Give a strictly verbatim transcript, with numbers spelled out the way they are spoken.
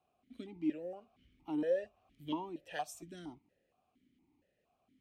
میکنی بیرون؟ آره وای ترسیدم.